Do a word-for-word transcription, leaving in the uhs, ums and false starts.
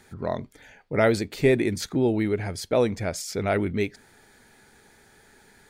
wrong. When I was a kid in school, we would have spelling tests, and I would make